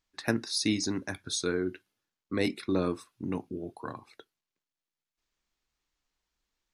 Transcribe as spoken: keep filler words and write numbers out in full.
tenth season episode "Make Love, Not Warcraft".